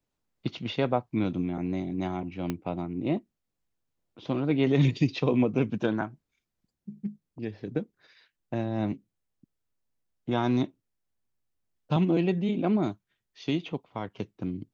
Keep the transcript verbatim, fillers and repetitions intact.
Hiçbir şeye bakmıyordum yani ne, ne harcıyorum falan diye. Sonra da gelirin hiç olmadığı bir dönem yaşadım. Ee, yani tam öyle değil ama şeyi çok fark ettim.